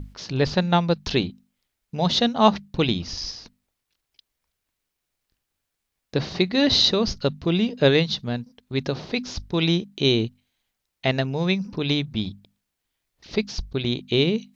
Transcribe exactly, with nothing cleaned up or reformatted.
Lesson number three. Motion of pulleys. The figure shows a pulley arrangement with a fixed pulley A and a moving pulley B. Fixed pulley A,